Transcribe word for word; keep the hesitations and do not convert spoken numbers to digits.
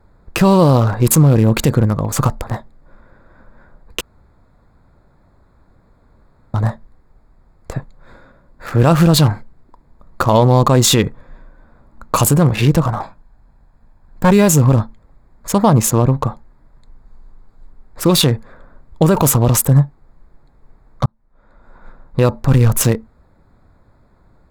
今日はいつもより起きてくるのが遅かったね。あね。って、フラフラじゃん。顔も赤いし、風邪でもひいたかな。とりあえずほら、ソファーに座ろうか。少し、おでこ触らせてね。あ、やっぱり暑い。